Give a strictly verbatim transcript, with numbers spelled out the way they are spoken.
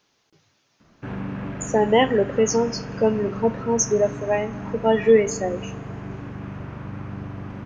Sa mère le présente comme le grand prince de la forêt, courageux et sage.